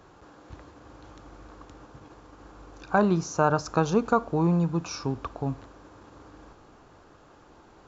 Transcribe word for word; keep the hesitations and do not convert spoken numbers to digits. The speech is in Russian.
алиса расскажи какую нибудь шутку